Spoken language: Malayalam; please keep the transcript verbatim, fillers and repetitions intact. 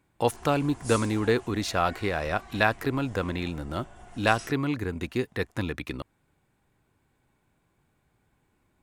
ഒഫ്താൽമിക് ധമനിയുടെ ഒരു ശാഖയായ ലാക്രിമൽ ധമനിയിൽ നിന്ന് ലാക്രിമൽ ഗ്രന്ഥിക്ക് രക്തം ലഭിക്കുന്നു.